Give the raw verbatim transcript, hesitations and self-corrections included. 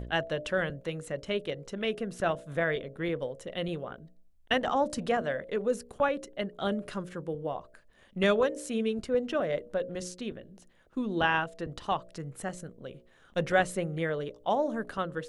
at the turn things had taken to make himself very agreeable to anyone. And altogether, it was quite an uncomfortable walk, no one seeming to enjoy it but Miss Stevens, who laughed and talked incessantly, addressing nearly all her conversation